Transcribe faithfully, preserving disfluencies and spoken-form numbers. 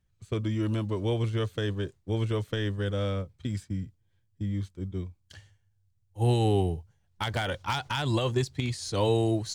So do you remember what was your favorite? What was your favorite uh, piece he he used to do? Oh, I got it. I I love this piece so